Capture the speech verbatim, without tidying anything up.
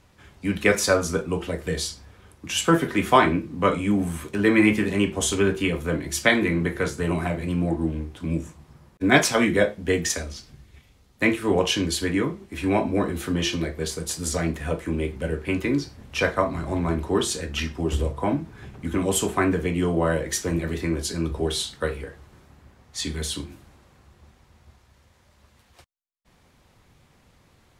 you'd get cells that look like this, which is perfectly fine, but you've eliminated any possibility of them expanding because they don't have any more room to move. And that's how you get big cells. Thank you for watching this video. If you want more information like this that's designed to help you make better paintings, check out my online course at g pours dot com. You can also find the video where I explain everything that's in the course right here. See you guys soon.